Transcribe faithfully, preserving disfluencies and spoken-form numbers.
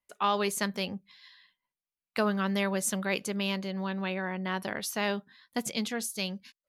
always something going on there with some great demand in one way or another. So that's interesting.